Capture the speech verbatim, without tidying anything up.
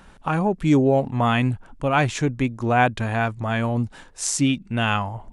I hope you won't mind, but I should be glad to have my own seat now."